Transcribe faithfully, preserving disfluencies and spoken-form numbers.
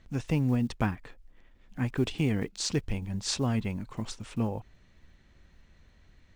The thing went back. I could hear it slipping and sliding across the floor.